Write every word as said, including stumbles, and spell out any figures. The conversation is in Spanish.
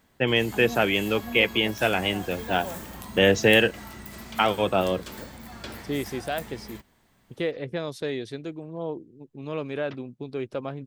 sabiendo qué piensa la gente, o sea, debe ser agotador. Sí, sí, sabes que sí. Es que, es que no sé, yo siento que uno, uno lo mira desde un punto de vista más